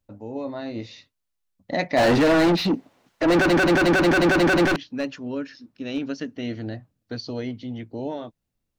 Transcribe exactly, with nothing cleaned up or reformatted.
boa, mas. É, cara, geralmente. Também tem, tem, tem, tem, tem, tem, tem, tem, tem, tem networks que nem você teve, né? A pessoa aí te indicou,